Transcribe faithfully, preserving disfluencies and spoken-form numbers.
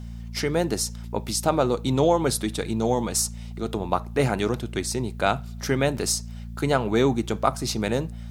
tremendous 뭐 비슷한 말로 enormous도 있죠. enormous 이것도 뭐 막대한 이런 뜻도 있으니까 tremendous 그냥 외우기 좀 빡세시면은